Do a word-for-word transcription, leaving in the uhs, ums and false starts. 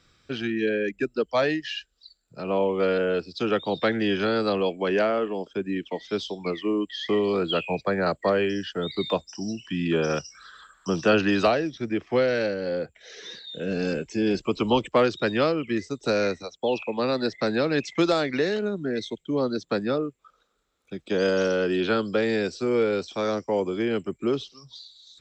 J'ai euh, guide de pêche. Alors, euh, c'est ça, j'accompagne les gens dans leur voyage. On fait des forfaits sur mesure, tout ça. J'accompagne à la pêche un peu partout. Puis, euh, en même temps, je les aide. Parce que des fois, euh, euh, c'est pas tout le monde qui parle espagnol. Puis ça, ça, ça se passe pas mal en espagnol. Un petit peu d'anglais, là, mais surtout en espagnol. Fait que euh, les gens aiment bien ça, euh, se faire encadrer un peu plus, là.